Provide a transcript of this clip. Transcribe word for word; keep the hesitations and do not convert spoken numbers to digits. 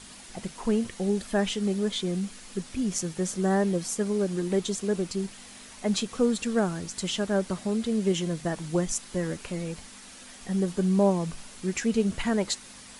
At the quaint, old-fashioned English inn, the peace of this land of civil and religious liberty, and she closed her eyes to shut out the haunting vision of that west barricade, and of the mob retreating panic